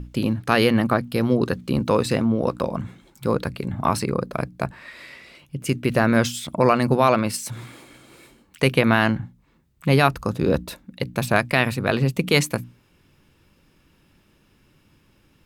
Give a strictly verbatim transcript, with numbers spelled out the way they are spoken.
korjattiin tai ennen kaikkea muutettiin toiseen muotoon joitakin asioita. Että, että sitten pitää myös olla niin kuin valmis tekemään ne jatkotyöt, että sä kärsivällisesti kestät